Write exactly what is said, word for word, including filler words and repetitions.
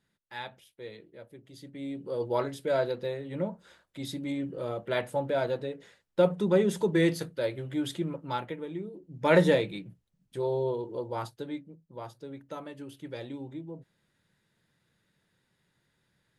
Apps पे या फिर किसी भी वॉलेट्स पे आ जाते हैं, यू नो किसी भी प्लेटफॉर्म पे आ जाते हैं, तब तू भाई उसको बेच सकता है, क्योंकि उसकी मार्केट वैल्यू बढ़ जाएगी। जो वास्तविक वास्तविकता में जो उसकी वैल्यू होगी वो